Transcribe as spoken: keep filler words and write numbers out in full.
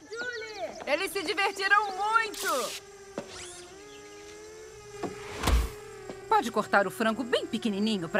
Julie! Eles se divertiram muito! Pode cortar o frango bem pequenininho pra